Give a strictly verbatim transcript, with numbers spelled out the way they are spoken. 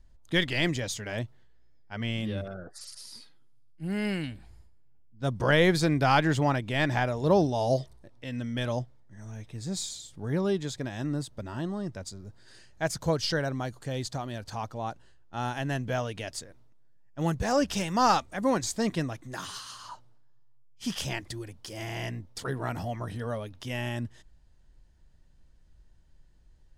Good games yesterday. I mean, yes. Mm, the Braves and Dodgers one again had a little lull in the middle. You're like, is this really just going to end this benignly? That's a, that's a quote straight out of Michael Kay. He's taught me how to talk a lot. Uh, and then Belly gets it. And when Belly came up, everyone's thinking like, nah, he can't do it again. Three-run homer hero again.